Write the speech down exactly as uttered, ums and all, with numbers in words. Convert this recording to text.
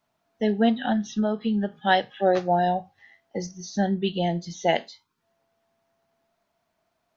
They went on smoking the pipe for a while as the sun began to set.